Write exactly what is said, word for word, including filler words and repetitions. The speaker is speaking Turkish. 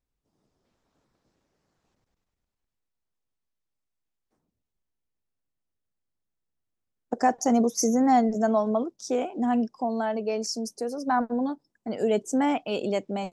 Fakat hani bu sizin elinizden olmalı ki hangi konularda gelişim istiyorsanız ben bunu hani üretime e, iletmeye